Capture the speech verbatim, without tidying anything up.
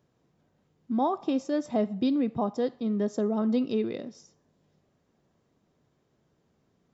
More cases have been reported in the surrounding areas.